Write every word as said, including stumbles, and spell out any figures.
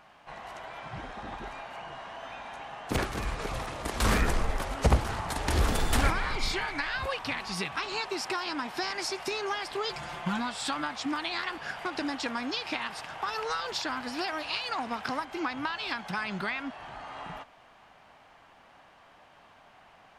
Sure, now he catches it. I had this guy on my fantasy team last week. I lost so much money on him, not to mention my kneecaps. My loan shark is very anal about collecting my money on time, Graham.